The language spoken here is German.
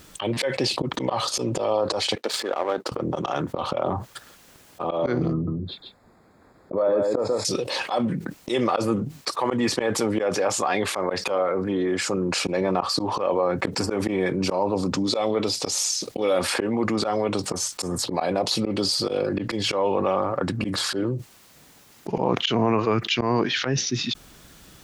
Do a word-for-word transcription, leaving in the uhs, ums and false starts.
handwerklich gut gemacht sind, da, da steckt da viel Arbeit drin dann einfach, ja. Ähm, ja. Aber ist das, das ähm, eben, also Comedy ist mir jetzt irgendwie als erstes eingefallen, weil ich da irgendwie schon, schon länger nachsuche, aber gibt es irgendwie ein Genre, wo du sagen würdest, das, oder ein Film, wo du sagen würdest, das, das ist mein absolutes äh, Lieblingsgenre oder Lieblingsfilm? Boah, Genre, Genre, ich weiß nicht, ich